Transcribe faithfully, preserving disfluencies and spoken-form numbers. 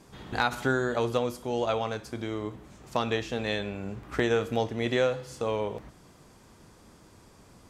After I was done with school, I wanted to do foundation in creative multimedia. So